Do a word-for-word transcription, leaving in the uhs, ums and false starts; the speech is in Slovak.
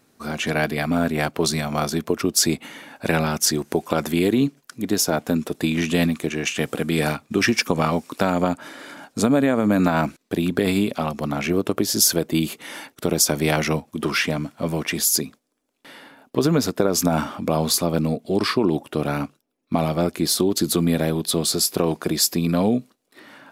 Poslucháči Rádia Mária, pozývam vás vypočuť si reláciu Poklad viery, kde sa tento týždeň, keďže ešte prebieha dušičková oktáva, zameriavame na príbehy alebo na životopisy svätých, ktoré sa viažu k dušiam v očistci. Pozrieme sa teraz na blahoslavenú Uršulu, ktorá mala veľký súcit s umierajúcou sestrou Kristínou